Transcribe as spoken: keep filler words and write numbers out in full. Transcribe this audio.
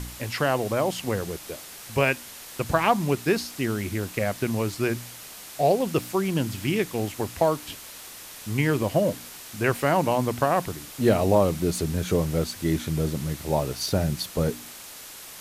and traveled elsewhere with them. But the problem with this theory here, Captain, was that all of the Freemans' vehicles were parked near the home. They're found on the property. Yeah, a lot of this initial investigation doesn't make a lot of sense, but